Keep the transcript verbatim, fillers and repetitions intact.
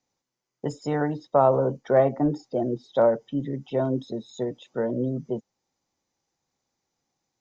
The series followed "Dragon's Den" star Peter Jones's search for a new business.